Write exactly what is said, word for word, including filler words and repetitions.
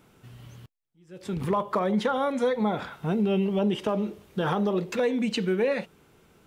Je zet zo'n vlak kantje aan, zeg maar. En dan, wanneer dan de hendel een klein beetje beweegt,